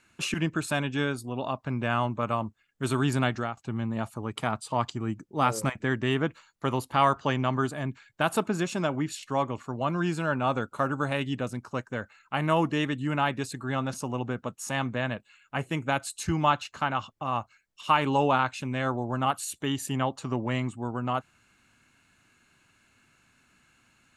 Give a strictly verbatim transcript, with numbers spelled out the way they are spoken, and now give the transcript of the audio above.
shooting percentages, a little up and down, but um, there's a reason I drafted him in the F L A Cats Hockey League last oh. night there, David, for those power play numbers. And that's a position that we've struggled for one reason or another. Carter Verhaeghe doesn't click there. I know, David, you and I disagree on this a little bit, but Sam Bennett, I think that's too much kind of uh, high-low action there where we're not spacing out to the wings, where we're not